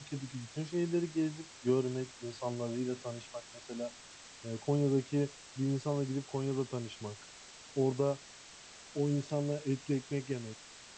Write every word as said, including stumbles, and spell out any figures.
Türkiye'deki bütün şehirleri gezip görmek, insanlarıyla tanışmak mesela e, Konya'daki bir insanla gidip Konya'da tanışmak, orada o insanla etli ekmek yemek,